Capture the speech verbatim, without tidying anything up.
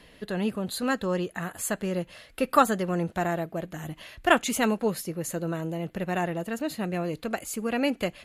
aiutano i consumatori a sapere che cosa devono imparare a guardare. Però ci siamo posti questa domanda nel preparare la trasmissione, abbiamo detto beh sicuramente